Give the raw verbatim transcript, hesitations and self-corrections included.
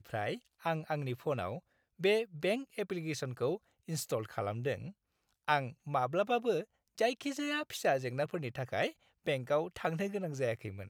जेब्लानिफ्राय आं आंनि फ'नाव बे बेंक एप्लिकेशनखौ इनस्टल खालामदों, आं माब्लाबाबो जायखिजाया फिसा जेंनाफोरनि थाखाय बेंकआव थांनो गोनां जायाखैमोन।